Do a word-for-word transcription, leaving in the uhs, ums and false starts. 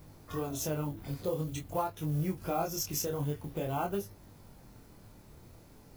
serão em torno de quatro mil casas que serão recuperadas.